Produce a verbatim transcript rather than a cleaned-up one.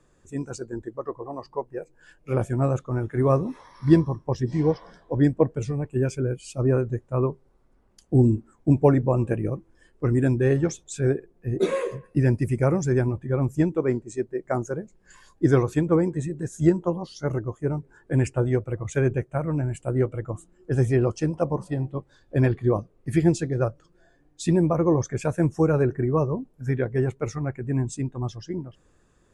ciento setenta y cuatro colonoscopias relacionadas con el cribado, bien por positivos o bien por personas que ya se les había detectado un, un pólipo anterior. Pues miren, de ellos se eh, identificaron, se diagnosticaron ciento veintisiete cánceres y de los ciento veintisiete, ciento dos se recogieron en estadio precoz, se detectaron en estadio precoz, es decir, el ochenta por ciento en el cribado. Y fíjense qué dato. Sin embargo, los que se hacen fuera del cribado, es decir, aquellas personas que tienen síntomas o signos